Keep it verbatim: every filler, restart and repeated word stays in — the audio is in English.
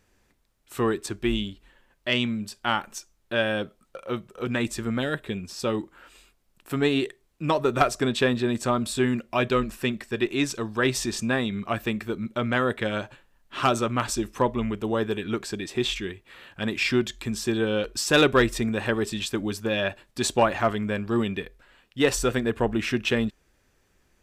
for it to be aimed at uh, a, a Native Americans. So for me, not that that's going to change anytime soon. I don't think that it is a racist name. I think that America has a massive problem with the way that it looks at its history, and it should consider celebrating the heritage that was there despite having then ruined it. Yes, I think they probably should change